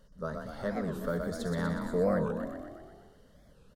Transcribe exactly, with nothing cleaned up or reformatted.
like heavily focused around porn.